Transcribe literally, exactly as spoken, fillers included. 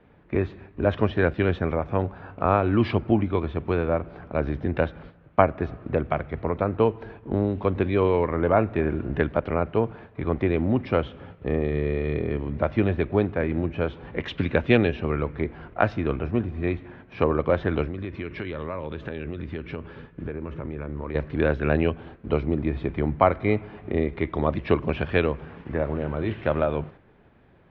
que es las consideraciones en razón al uso público que se puede dar a las distintas partes del parque. Por lo tanto, un contenido relevante del, del patronato que contiene muchas eh, daciones de cuenta y muchas explicaciones sobre lo que ha sido el dos mil dieciséis, sobre lo que va a ser el dos mil dieciocho, y a lo largo de este año dos mil dieciocho veremos también la memoria de actividades del año dos mil diecisiete. Un parque eh, que, como ha dicho el consejero de la Comunidad de Madrid, que ha hablado